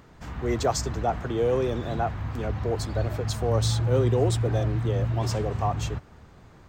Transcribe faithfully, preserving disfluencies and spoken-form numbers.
we adjusted to that pretty early, and, and that, you know, brought some benefits for us early doors. But then, yeah, once they got a partnership,